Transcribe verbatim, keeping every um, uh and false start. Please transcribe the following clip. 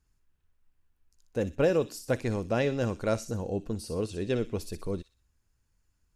ten prerod z takého naivného, krásneho open source, že ideme proste kodiť